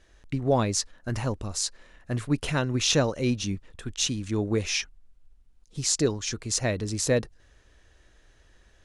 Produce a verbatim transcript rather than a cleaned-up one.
Be wise and help us, and if we can, we shall aid you to achieve your wish." He still shook his head as he said,